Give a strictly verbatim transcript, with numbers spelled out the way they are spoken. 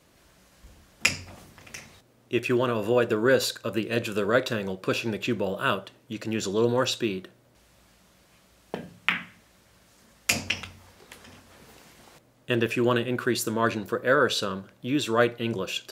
If you want to avoid the risk of the edge of the rectangle pushing the cue ball out, you can use a little more speed. And if you want to increase the margin for error some, use right English